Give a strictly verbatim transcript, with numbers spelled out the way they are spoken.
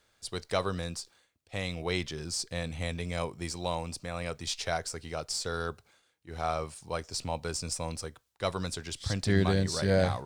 with governments paying wages and handing out these loans, mailing out these checks. Like you got S E R B, you have like the small business loans, like governments are just printing Students, money right yeah. now,